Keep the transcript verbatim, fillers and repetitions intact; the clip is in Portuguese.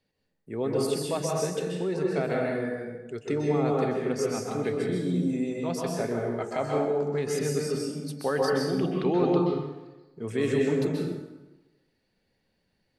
Eu ando Eu ando assistindo assistindo bastante bastante coisa, coisa, cara. cara. Eh, eu Eu tenho tenho uma T V uma por T V por assinatura assinatura aqui aqui e, e, nossa, nossa, cara, eu cara, eu acabo acabo conhecendo, conhecendo assim, assim esportes do esportes do mundo mundo todo. todo. Eu Eu vejo vejo muito muito